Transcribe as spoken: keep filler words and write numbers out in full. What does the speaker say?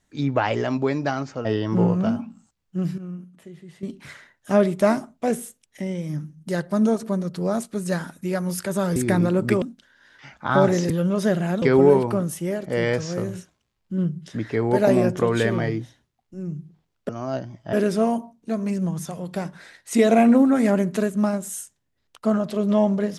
y bailan buen dancehall ahí en Bogotá. Ujú, ujú, sí, sí, sí. Ahorita, pues, eh, ya cuando, cuando tú vas, pues ya, digamos, Casa de Y Escándalo que vi, hubo, por ah, el sí, lo cerraron, que por el hubo concierto y todo eso. eso. Mm, Vi que hubo Pero hay como un otros problema ahí, shows. Mm, ¿no? Eh, Pero eh, eso, lo mismo, o sea, acá cierran uno y abren tres más con otros nombres.